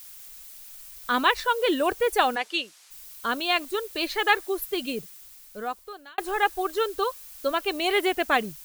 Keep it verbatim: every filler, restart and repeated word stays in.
আমার সঙ্গে লড়তে চাও নাকি? আমি একজন পেশাদার কুস্তিগীর! রক্ত না ঝরা পর্যন্ত তোমাকে মেরে যেতে পারি।